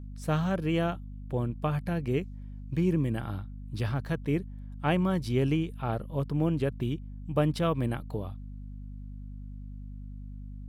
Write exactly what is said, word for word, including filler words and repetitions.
ᱥᱟᱦᱟᱨ ᱨᱮᱭᱟᱜ ᱯᱳᱱ ᱯᱟᱦᱴᱟ ᱜᱮ ᱵᱤᱨ ᱢᱮᱱᱟᱜᱼᱟ, ᱡᱟᱦᱟᱸ ᱠᱷᱟᱹᱛᱤᱨ ᱟᱭᱢᱟ ᱡᱤᱭᱟᱹᱞᱤ ᱟᱨ ᱚᱛᱢᱚᱱ ᱡᱟᱹᱛᱤ ᱵᱟᱧᱪᱟᱣ ᱢᱮᱱᱟᱜ ᱠᱚᱣᱟ ᱾